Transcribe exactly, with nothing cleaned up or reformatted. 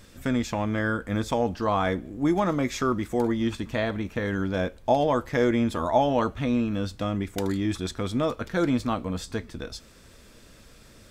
finish on there and it's all dry, we want to make sure before we use the cavity coater that all our coatings or all our painting is done before we use this, because a coating is not going to stick to this.